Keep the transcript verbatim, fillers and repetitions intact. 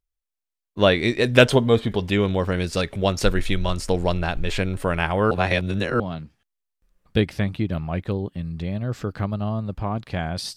Like, it, it, that's what most people do in Warframe, is like once every few months they'll run that mission for an hour. I had in there. One. Big thank you to Michael and Danner for coming on the podcast.